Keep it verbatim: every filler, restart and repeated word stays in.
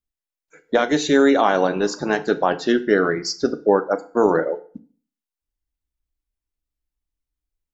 Yagishiri Island is connected by two ferries to the port of Furu.